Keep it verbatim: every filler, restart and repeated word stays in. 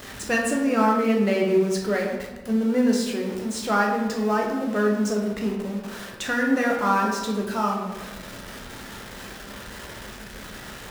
Expense in the Army and Navy was great, and the ministry, in striving to lighten the burdens of the people, turned their eyes to the colony.